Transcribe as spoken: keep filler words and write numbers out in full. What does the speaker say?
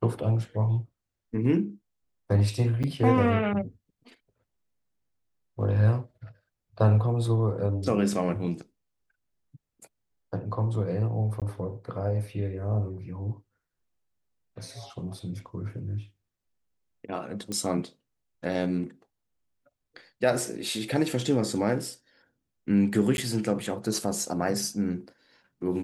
Duft angesprochen. Mhm. Wenn ich den rieche, dann, woher? Dann kommen so, ähm, Sorry, es war mein Hund. Dann kommen so Erinnerungen von vor drei, vier Jahren irgendwie hoch. Das ist schon ziemlich cool, finde ich. Ja, interessant. Ähm, ja, es, ich, ich kann nicht verstehen, was du meinst. Mm, Gerüche sind, glaube ich, auch das, was am meisten irgendwie